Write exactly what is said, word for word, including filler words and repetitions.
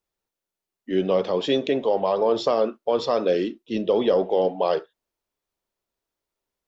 原來頭先經過馬鞍山安山里見到有個賣